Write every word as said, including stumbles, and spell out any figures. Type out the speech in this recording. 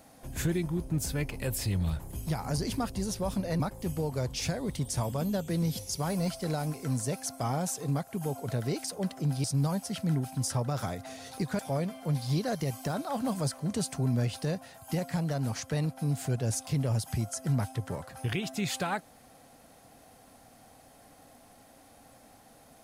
Für den guten Zweck, erzähl mal. Ja, also ich mache dieses Wochenende Magdeburger Charity zaubern. Da bin ich zwei Nächte lang in sechs Bars in Magdeburg unterwegs und in je neunzig Minuten Zauberei. Ihr könnt freuen und jeder, der dann auch noch was Gutes tun möchte, der kann dann noch spenden für das Kinderhospiz in Magdeburg. Richtig stark.